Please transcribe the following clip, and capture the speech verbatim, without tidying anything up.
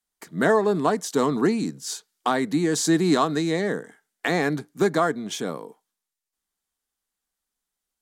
Marilyn Lightstone reads Idea City on the Air and The Garden Show.